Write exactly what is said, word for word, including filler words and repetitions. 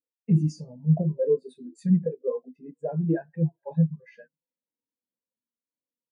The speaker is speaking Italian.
Esistono comunque numerose soluzioni per blog utilizzabili anche con poche conoscenze.